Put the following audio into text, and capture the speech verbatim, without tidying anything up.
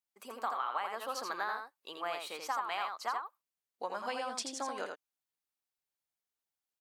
听不懂老外在说什么呢？因为学校没有教。我们会用轻松有